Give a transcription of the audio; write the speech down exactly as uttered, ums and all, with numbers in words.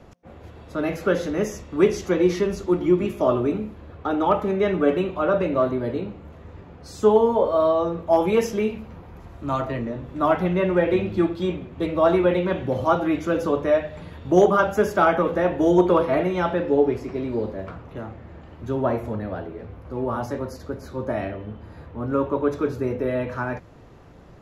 So next question is, which traditions would you be following? A North Indian wedding or a Bengali wedding? So uh, obviously North Indian. North Indian wedding, क्योंकि Bengali wedding में बहुत rituals होते हैं. बो भात से start होता है. बो तो है नहीं यहाँ पे. बो बेसिकली वो होता है क्या, जो वाइफ होने वाली है, तो वहाँ से कुछ कुछ होता है. उन लोग को कुछ कुछ देते हैं खाना.